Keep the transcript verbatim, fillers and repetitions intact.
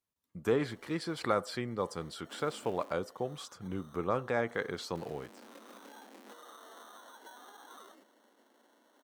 Deze crisis laat zien dat een succesvolle uitkomst nu belangrijker is dan ooit.